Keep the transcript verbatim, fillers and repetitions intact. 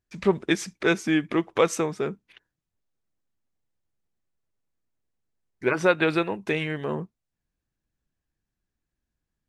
esse, pro- esse- essa preocupação, sabe? Graças a Deus eu não tenho, irmão.